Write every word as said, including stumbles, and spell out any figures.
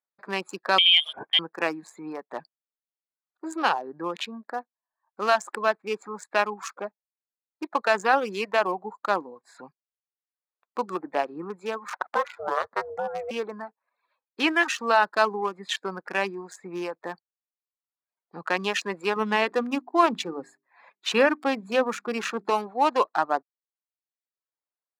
найти кого на краю света. Знаю, доченька, ласково ответила старушка и показала ей дорогу к колодцу. Поблагодарила девушка, пошла, как было велено, и нашла колодец, что на краю света. Но, конечно, дело на этом не кончилось. Черпает девушка решетом воду, а вода